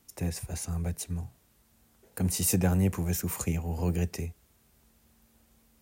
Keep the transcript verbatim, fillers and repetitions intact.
tristesse face à un bâtiment, comme si ce dernier pouvait souffrir ou regretter.